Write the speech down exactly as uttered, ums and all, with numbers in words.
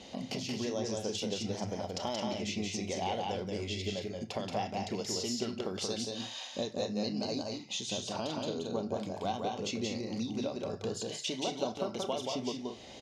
because she realizes that she doesn't have enough time because she needs to get out of there because she's going to turn back into a cinder person at, at midnight. She just has time to run back and grab it, but she didn't leave it on purpose. She left it on purpose. Why would she look